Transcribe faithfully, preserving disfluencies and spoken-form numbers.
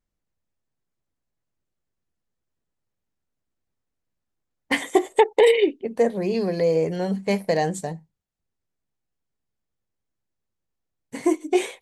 Qué terrible, no, qué esperanza.